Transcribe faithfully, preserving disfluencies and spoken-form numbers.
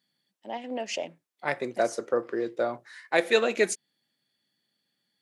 And I have no shame. I think that's appropriate, though. I feel like it's